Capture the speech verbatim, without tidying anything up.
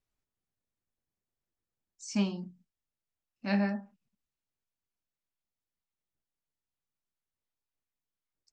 Sim. Aham.